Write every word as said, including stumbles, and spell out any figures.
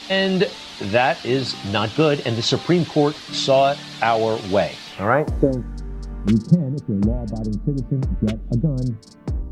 And that is not good. And the Supreme Court saw it our way. All right. So you can, if you're a law-abiding citizen, get a gun.